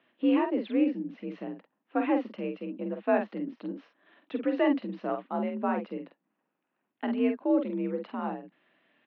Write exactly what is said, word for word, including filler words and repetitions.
He had his reasons, he said, for hesitating in the first instance to present himself uninvited, and he accordingly retired.